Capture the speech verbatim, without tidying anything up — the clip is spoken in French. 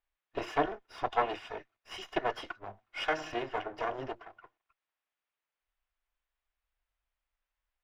Les selles sont en effet systématiquement chassées vers le dernier des plans d'eau.